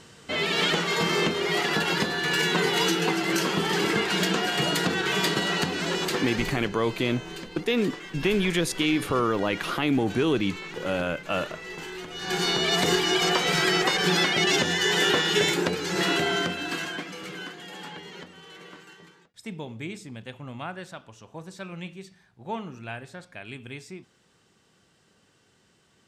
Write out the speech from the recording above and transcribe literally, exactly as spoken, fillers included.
Maybe kind of broken, but then then you just gave her like high mobility. Uh, uh, Στην πομπή συμμετέχουν ομάδες από Σοχό Θεσσαλονίκης, Γόνους Λάρισσας, Καλή Βρύση,